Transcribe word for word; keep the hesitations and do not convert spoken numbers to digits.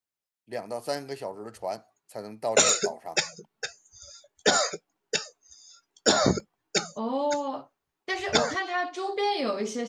两到三个小时的船才能到这个岛上。哦，但是我看它周边有一些